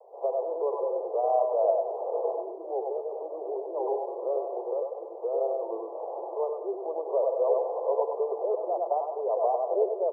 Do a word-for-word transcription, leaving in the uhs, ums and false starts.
Fazendo organizada, esse momento muito ruim ao longo dos anos, mudanças de escândalos, uma desmotivação, nós vamos resgatar Cuiabá, preservar